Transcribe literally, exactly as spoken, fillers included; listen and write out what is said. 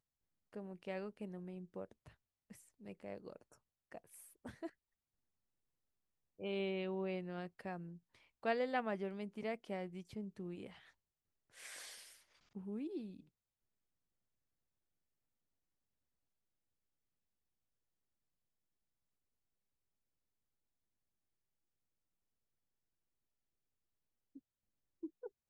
Como que algo que no me importa. Pues me cae gordo. Cas. Eh, bueno, acá. ¿Cuál es la mayor mentira que has dicho en tu vida? Uy,